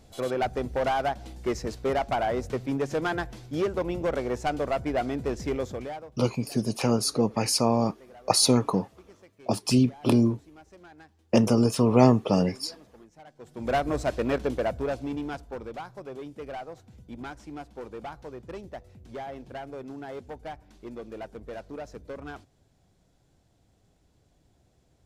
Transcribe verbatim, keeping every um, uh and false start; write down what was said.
de la temporada que se espera para este fin de semana, y el domingo regresando rápidamente el cielo soleado. Looking through the telescope, I saw a circle of deep blue and the little round planets. Acostumbrarnos a tener temperaturas mínimas por debajo de veinte grados y máximas por debajo de treinta, ya entrando en una época en donde la temperatura se torna